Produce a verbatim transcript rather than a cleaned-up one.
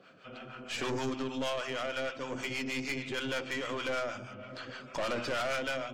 شهود الله على توحيده جل في علاه. قال تعالى: